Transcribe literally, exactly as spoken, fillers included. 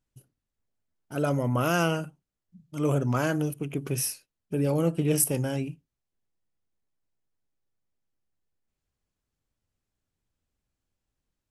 a la mamá, a los hermanos, porque pues sería bueno que ellos estén ahí.